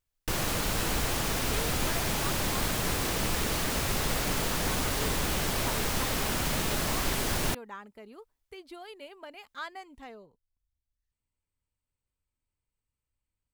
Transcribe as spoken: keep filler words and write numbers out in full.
જોડાણ કર્યું તે જોઈને મને આનંદ થયો.